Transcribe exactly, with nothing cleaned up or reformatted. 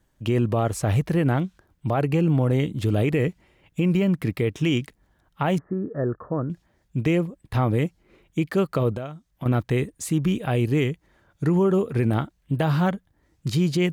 ᱜᱮᱞᱵᱟᱨ ᱥᱟᱹᱦᱤᱛ ᱨᱮᱱᱟᱜ ᱵᱟᱨᱜᱮᱞ ᱢᱚᱲᱮ ᱡᱩᱞᱟᱭᱨᱮ ᱤᱱᱰᱤᱭᱟᱱ ᱠᱨᱤᱠᱮᱴ ᱞᱤᱜᱽ (ᱟᱭ ᱥᱤ ᱮᱞ) ᱠᱷᱚᱱ ᱫᱮᱵᱽ ᱴᱷᱟᱣᱮ ᱤᱠᱟᱹ ᱠᱟᱣᱫᱟ, ᱚᱱᱟᱛᱮ ᱥᱤ ᱵᱤ ᱟᱭ ᱨᱮ ᱨᱩᱣᱟᱹᱲᱚᱜ ᱨᱮᱱᱟᱜ ᱰᱟᱦᱟᱨ ᱡᱷᱤᱡ ᱮ